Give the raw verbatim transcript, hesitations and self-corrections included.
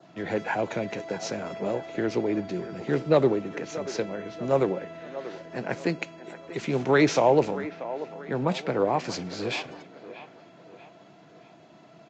In your head, how can I get that sound? Well, here's a way to do it. And here's another way to get something similar. Here's another way. And I think if you embrace all of them, you're much better off as a musician.